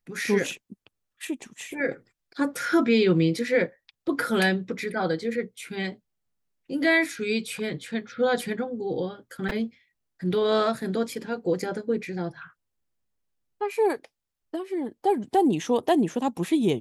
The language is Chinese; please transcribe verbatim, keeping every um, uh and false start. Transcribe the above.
不是，主持是主持人。是他特别有名，就是不可能不知道的，就是全应该属于全全除了全中国，可能很多很多其他国家都会知道他。但是但是但是但你说但你说他不是演